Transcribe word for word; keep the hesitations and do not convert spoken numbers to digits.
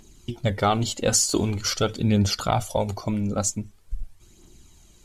Gegner gar nicht erst so ungestört in den Strafraum kommen lassen.